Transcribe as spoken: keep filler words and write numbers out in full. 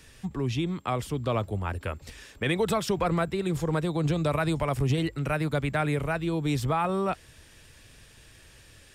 Plugim al sud de la comarca. Benvinguts al Supermatí, l'informatiu conjunt de Ràdio Palafrugell, Ràdio Capital i Ràdio Bisbal.